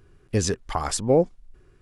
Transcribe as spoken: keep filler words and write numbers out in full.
Is it possible?